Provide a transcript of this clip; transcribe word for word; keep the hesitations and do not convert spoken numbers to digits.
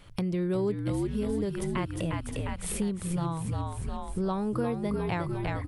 and the road as he looked at it seemed long, longer than ever.